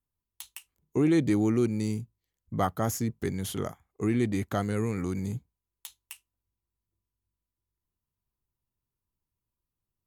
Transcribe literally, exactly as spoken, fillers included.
Orílẹ̀-èdè wo ló ní Bakassi Peninsula? Orílẹ̀-èdè Cameroon ló ní.